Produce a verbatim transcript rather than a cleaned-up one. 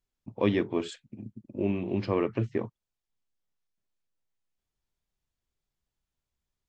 oye, pues un, un sobreprecio.